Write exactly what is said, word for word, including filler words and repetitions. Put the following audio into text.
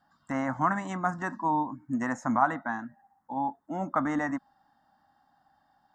ते हुण भी इह मस्जिद को जेह्ड़े संभाली पैन ओह् ऊं कबीले दी